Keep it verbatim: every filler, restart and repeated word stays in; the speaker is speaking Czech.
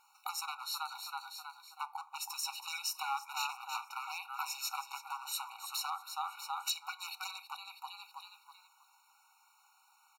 A s radostí, pokud byste se chtěli stát našimi patrony a získat tak bonusový obsah, případně chtěli podělit